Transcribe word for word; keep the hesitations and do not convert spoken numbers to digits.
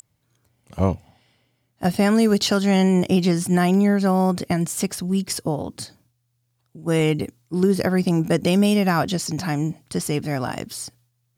Oh. A family with children ages nine years old and six weeks old would lose everything, but they made it out just in time to save their lives.